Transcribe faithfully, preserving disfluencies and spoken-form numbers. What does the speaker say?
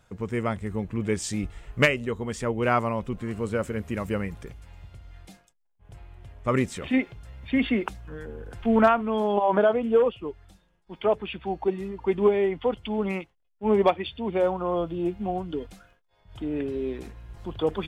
poteva anche concludersi meglio, come si auguravano tutti i tifosi della Fiorentina, ovviamente. Fabrizio. Sì, sì, sì, eh, fu un anno meraviglioso, purtroppo ci fu quegli, quei due infortuni, uno di Batistuta e uno di Edmundo, che purtroppo